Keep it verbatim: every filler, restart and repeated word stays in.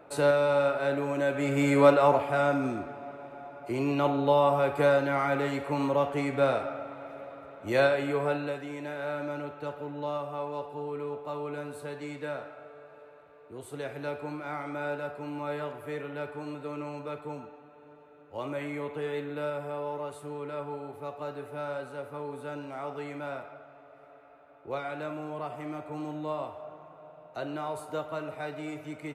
تساءلون به والأرحام إن الله كان عليكم رقيبا يا أيها الذين آمنوا اتقوا الله وقولوا قولا سديدا يصلح لكم أعمالكم ويغفر لكم ذنوبكم ومن يطع الله ورسوله فقد فاز فوزا عظيما. واعلموا رحمكم الله أن أصدق الحديث كتاب